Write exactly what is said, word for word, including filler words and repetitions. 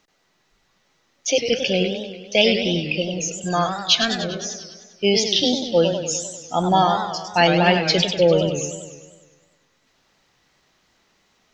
Typically, day beacons mark channels whose key points are marked by lighted buoys.